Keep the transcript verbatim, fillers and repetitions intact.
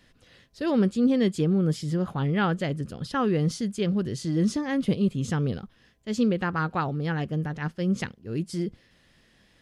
所以我们今天的节目呢，其实会环绕在这种校园事件或者是人身安全议题上面了。在性别大八卦，我们要来跟大家分享有一支